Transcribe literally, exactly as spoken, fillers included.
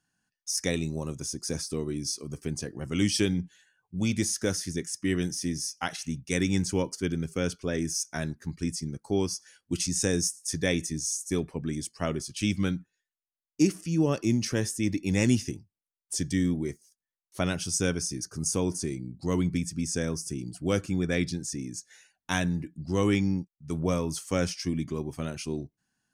scaling one of the success stories of the fintech revolution. We discuss his experiences actually getting into Oxford in the first place and completing the course, which he says to date is still probably his proudest achievement. If you are interested in anything to do with financial services, consulting, growing B two B sales teams, working with agencies, and growing the world's first truly global financial